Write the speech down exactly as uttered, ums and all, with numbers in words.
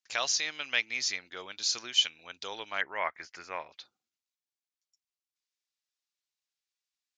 Calcium and magnesium go into solution when dolomite rock is dissolved.